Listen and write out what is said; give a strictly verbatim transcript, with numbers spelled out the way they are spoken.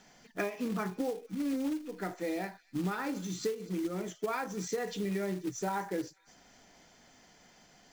é, embarcou muito café, mais de seis milhões, quase sete milhões de sacas